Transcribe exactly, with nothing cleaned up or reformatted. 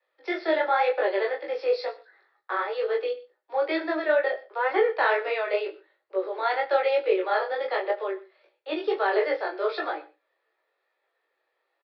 ഉച്ചസ്വരമായ പ്രകടനത്തിന് ശേഷം ആ യുവതി മുതിർന്നവരോട് വളരെ താഴ്മയോടെയും ബഹുമാനത്തോടെയും പെരുമാറുന്നത് കണ്ടപ്പോൾ എനിക്ക് വളരെ സന്തോഷമായി.